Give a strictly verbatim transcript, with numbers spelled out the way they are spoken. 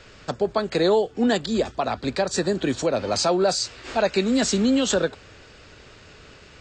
Zapopan creó una guía para aplicarse dentro y fuera de las aulas para que niñas y niños se reconozcan